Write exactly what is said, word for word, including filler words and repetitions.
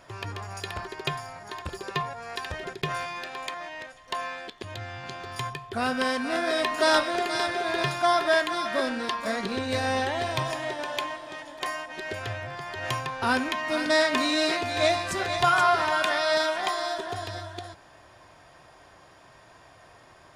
कवन कवन कवन गुण कहिए अंत नहीं किछ पारे